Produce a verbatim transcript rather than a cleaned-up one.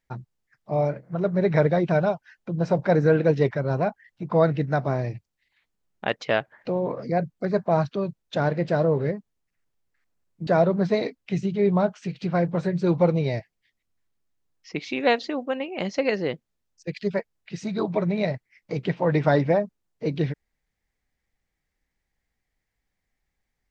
हाँ, और मतलब मेरे घर का ही था ना, तो मैं सबका रिजल्ट कल चेक कर रहा था कि कौन कितना पाया है। अच्छा। तो यार वैसे पास तो चार के चार हो गए। चारों में से किसी के भी मार्क्स सिक्सटी फाइव परसेंट से ऊपर नहीं है। सिक्सटी फाइव से ऊपर नहीं, ऐसे कैसे? सिक्सटी फाइव किसी के ऊपर नहीं है। एक के फोर्टी फाइव है, एक के